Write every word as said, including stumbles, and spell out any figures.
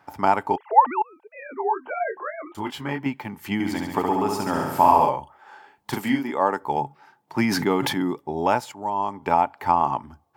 mathematical formulas and or diagrams, which may be confusing for the listener to follow. To view the article, please go to less wrong dot com